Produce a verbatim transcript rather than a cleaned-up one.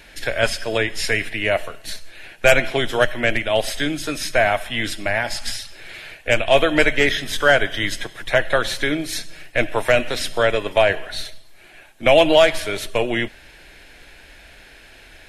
to escalate safety efforts. That includes recommending all students and staff use masks and other mitigation strategies to protect our students and prevent the spread of the virus. No one likes this, but we